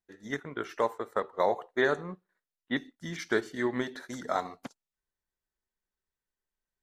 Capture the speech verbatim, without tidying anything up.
Reagierende Stoffe verbraucht werden, gibt die Stöchiometrie an.